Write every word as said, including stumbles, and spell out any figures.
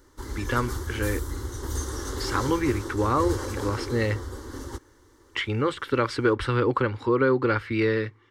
pýtam, že saunový rituál je vlastne činnosť, ktorá v sebe obsahuje okrem choreografie